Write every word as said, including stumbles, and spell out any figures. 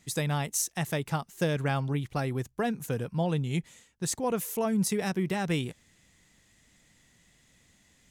Tuesday night's F A Cup third round replay with Brentford at Molineux, the squad have flown to Abu Dhabi